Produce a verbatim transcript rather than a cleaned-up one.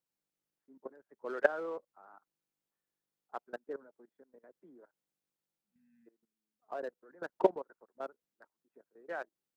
sin ponerse colorado, a, a plantear una posición negativa. Eh, ahora, el problema es cómo reformar la justicia federal.